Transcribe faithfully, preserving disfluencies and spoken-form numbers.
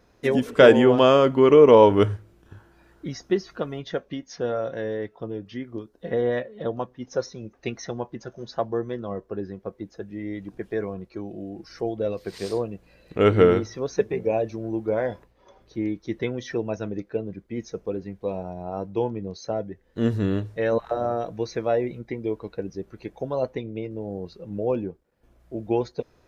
Eu, que ficaria eu, uma gororoba. especificamente a pizza, é, quando eu digo, é, é uma pizza assim, tem que ser uma pizza com sabor menor, por exemplo, a pizza de, de pepperoni, que o, o show dela é pepperoni. E Aham. se você pegar de um lugar que, que tem um estilo mais americano de pizza, por exemplo, a, a Domino's, sabe? Uhum. Ela, você vai entender o que eu quero dizer, porque como ela tem menos molho, o gosto é